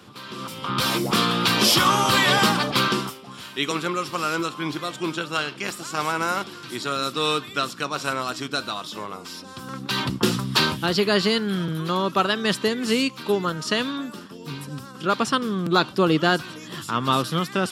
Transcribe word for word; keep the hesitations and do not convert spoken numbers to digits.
I com sempre us parlarem dels principals concerts d'aquesta setmana i sobretot dels que passen a la ciutat de Barcelona. Així que, gent, no perdem més temps i comencem repassant l'actualitat amb els nostres